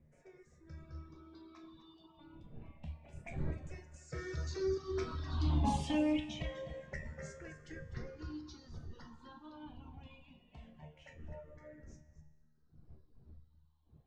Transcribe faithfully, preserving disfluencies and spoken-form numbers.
Search.